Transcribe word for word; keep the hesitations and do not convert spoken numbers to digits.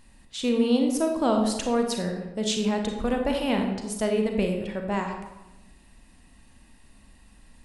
She leaned so close towards her that she had to put up a hand to steady the babe at her back.